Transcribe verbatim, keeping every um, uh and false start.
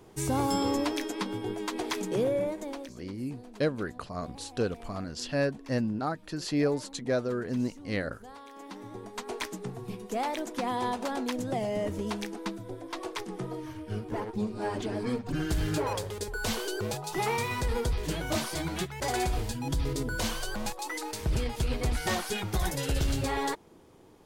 Every clown stood upon his head and knocked his heels together in the air. Quero que a água me leve pra pular de alegria. Quero que você me pegue, entre nessa sintonia.